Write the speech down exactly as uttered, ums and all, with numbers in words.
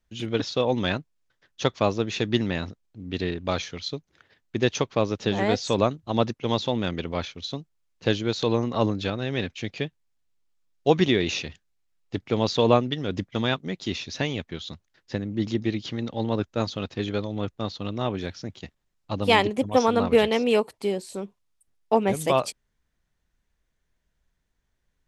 tecrübesi olmayan, çok fazla bir şey bilmeyen biri başvursun. Bir de çok fazla tecrübesi Evet. olan ama diploması olmayan biri başvursun. Tecrübesi olanın alınacağına eminim. Çünkü o biliyor işi. Diploması olan bilmiyor. Diploma yapmıyor ki işi. Sen yapıyorsun. Senin bilgi birikimin olmadıktan sonra, tecrüben olmadıktan sonra ne yapacaksın ki? Adamın Yani diplomasını ne diplomanın bir yapacaksın? önemi yok diyorsun o E, meslek ba- için.